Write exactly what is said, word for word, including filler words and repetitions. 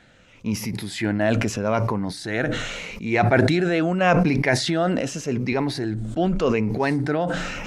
institucional que se daba a conocer, y a partir de una aplicación, ese es el, digamos, el punto de encuentro,